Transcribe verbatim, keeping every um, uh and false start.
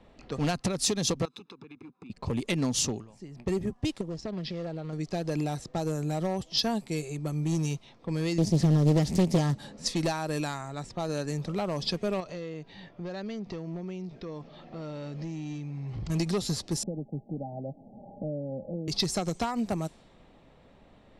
Un'attrazione soprattutto per i più piccoli e non solo. Sì, per i più piccoli quest'anno c'era la novità della spada della roccia, che i bambini, come vedi, si sono divertiti a sfilare la, la spada da dentro la roccia, però è veramente un momento eh, di, di grosso spessore culturale eh, e c'è stata tanta ma